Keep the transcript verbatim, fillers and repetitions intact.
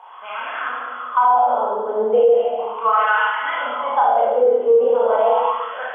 हम बंदे द्वारा इससे संबंधित जो भी हमारे